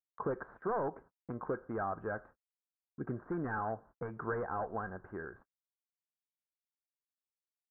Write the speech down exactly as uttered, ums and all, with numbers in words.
click stroke and click the object, we can see now a gray outline appears.